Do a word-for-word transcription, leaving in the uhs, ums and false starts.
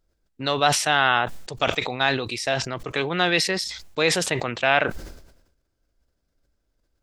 no vas a toparte con algo quizás, ¿no? Porque algunas veces puedes hasta encontrar